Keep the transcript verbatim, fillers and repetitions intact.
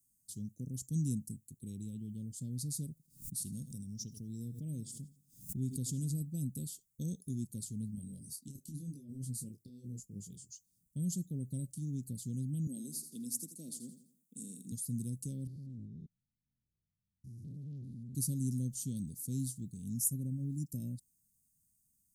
correspondiente, que creería yo ya lo sabes hacer, y si no, tenemos otro video para esto, ubicaciones Advantage o ubicaciones manuales. Y aquí es donde vamos a hacer todos los procesos. Vamos a colocar aquí ubicaciones manuales. En este caso, eh, nos tendría que haber que salir la opción de Facebook e Instagram habilitadas.